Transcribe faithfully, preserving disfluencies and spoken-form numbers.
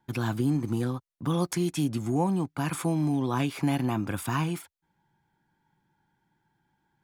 Vedľa Windmill bolo cítiť vôňu parfúmu Leichner number päť